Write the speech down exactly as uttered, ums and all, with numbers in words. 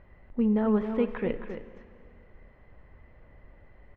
We know a secret.